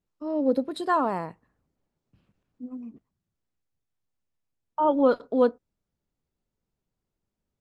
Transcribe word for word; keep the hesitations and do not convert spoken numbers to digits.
哦，我都不知道哎。嗯，哦，我我